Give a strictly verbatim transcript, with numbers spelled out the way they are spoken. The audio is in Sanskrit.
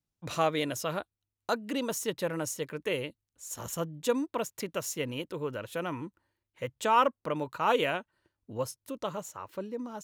भावेन सह अग्रिमस्य चरणस्य कृते ससज्जं प्रस्थितस्य नेतुः दर्शनं एच् आर् प्रमुखाय वस्तुतः साफल्यम् आसीत्।